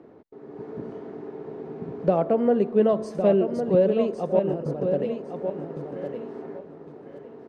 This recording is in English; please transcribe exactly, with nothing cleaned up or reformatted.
The autumnal equinox fell squarely upon her birthday.